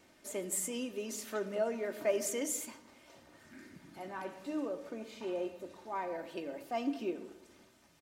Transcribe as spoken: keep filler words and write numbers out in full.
and see these familiar faces. And I do appreciate the choir here. Thank you.